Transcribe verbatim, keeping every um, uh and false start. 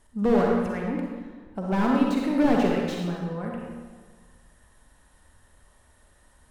Lord Thring, allow me to congratulate you, my lord.